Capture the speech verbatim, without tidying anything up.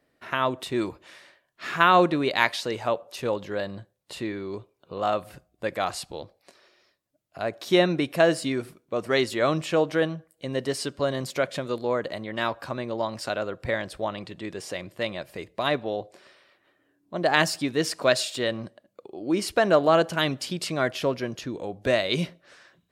How to. How do we actually help children to love the gospel? Uh, Kim, because you've both raised your own children in the discipline and instruction of the Lord, and you're now coming alongside other parents wanting to do the same thing at Faith Bible, I wanted to ask you this question. We spend a lot of time teaching our children to obey,